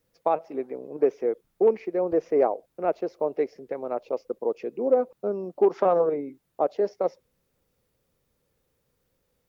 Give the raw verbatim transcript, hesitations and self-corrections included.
spațiile de unde se pun și de unde se iau. În acest context suntem în această procedură. În cursul anului acesta